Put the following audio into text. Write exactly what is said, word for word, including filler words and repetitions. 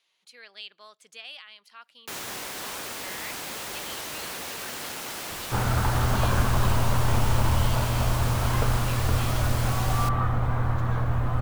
To Relatable. Today I am talking to